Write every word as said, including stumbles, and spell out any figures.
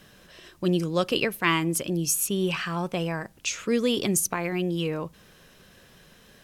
When you look at your friends and you see how they are truly inspiring you,